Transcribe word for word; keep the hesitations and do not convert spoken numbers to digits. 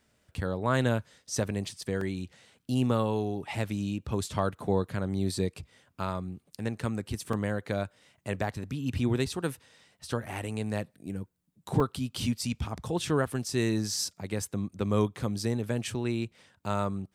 Carolina. Seven Inch, it's very emo, heavy, post-hardcore kind of music. Um, and then come the Kids from America and Back to the B E P, where they sort of start adding in that, you know, quirky, cutesy pop culture references. I guess the the Moog comes in eventually. Um,